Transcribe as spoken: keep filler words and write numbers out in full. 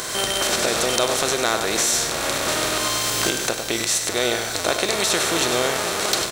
Tá, então não dá pra fazer nada, é isso. Eita, pega estranha. Tá aquele mister Food, não é?